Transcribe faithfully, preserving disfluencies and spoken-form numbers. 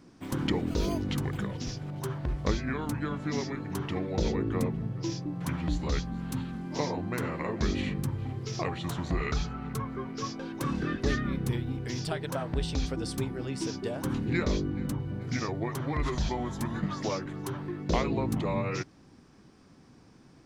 don't want to wake up. Uh, you, ever, you ever feel that way when you don't want to wake up? You're just like, oh man, I wish, I wish this was it. Are you, are you talking about wishing for the sweet release of death? Yeah. You know, one of those moments when you're just like, I love die.